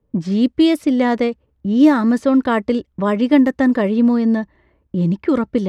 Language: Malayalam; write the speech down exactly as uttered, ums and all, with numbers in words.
ജി.പി.എസ്. ഇല്ലാതെ ഈ ആമസോൺ കാട്ടിൽ വഴി കണ്ടെത്താൻ കഴിയുമോ എന്ന് എനിക്ക് ഉറപ്പില്ല.